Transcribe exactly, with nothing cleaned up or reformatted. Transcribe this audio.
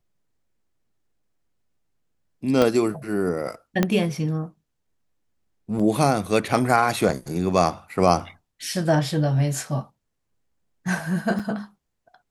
那就是很典型了。武汉和长沙选一个吧，是吧？是的，是的，没错。